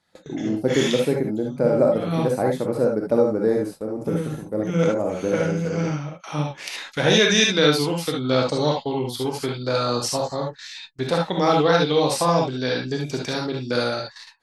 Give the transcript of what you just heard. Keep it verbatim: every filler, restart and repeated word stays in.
وفاكر نفسك ان انت لا، ده في ناس عايشه مثلا من ثمان مدارس، فاهم؟ وانت مش واخد بالك انت فاهم على ازاي عايشه ولا ايه. آه. فهي دي ظروف التنقل وظروف السفر بتحكم على الواحد، اللي هو صعب اللي اللي انت تعمل